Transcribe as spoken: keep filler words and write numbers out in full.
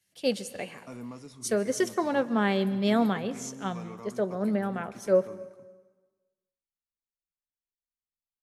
cages that I have. So this is for one of my male mice, um, just a lone male mouse. So